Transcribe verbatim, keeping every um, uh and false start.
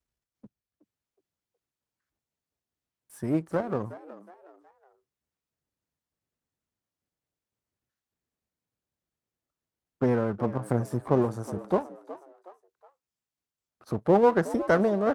Sí, claro. Pero el Papa Francisco los aceptó. Supongo que sí, también, ¿no?